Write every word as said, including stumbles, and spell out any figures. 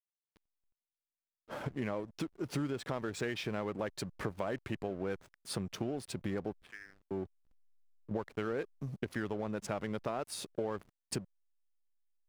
you know, th- through this conversation, I would like to provide people with some tools to be able to work through it if you're the one that's having the thoughts, or to